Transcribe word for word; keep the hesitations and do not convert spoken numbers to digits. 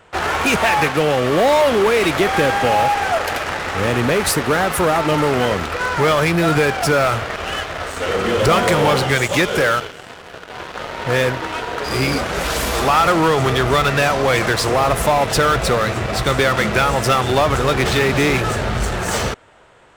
He had to go a long way to get that ball. And he makes the grab for out number one. Well, he knew that uh, Duncan wasn't going to get there. And he, a lot of room when you're running that way. There's a lot of foul territory. It's going to be our McDonald's. I'm loving it. Look at J D.